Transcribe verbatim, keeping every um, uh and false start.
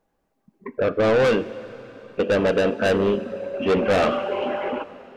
La parole est à Madame Annie Jeune-Var.